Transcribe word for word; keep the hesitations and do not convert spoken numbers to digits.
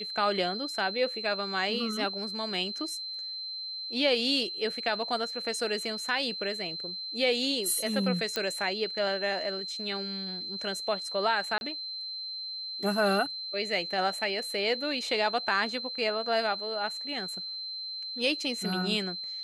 de ficar olhando, sabe? Eu ficava mais em Uhum. alguns momentos. E aí, eu ficava quando as professoras iam sair, por exemplo. E aí, essa Sim. professora saía porque ela, era- ela tinha um, um transporte escolar, sabe? Aham. Pois é, então ela saía cedo e chegava tarde porque ela levava as crianças. E aí tinha esse Ah, menino.